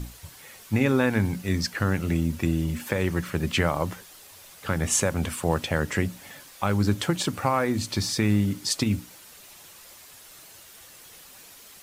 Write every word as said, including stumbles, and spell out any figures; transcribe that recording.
Neil Lennon is currently the favourite for the job, kind of seven to four territory. I was a touch surprised to see Steve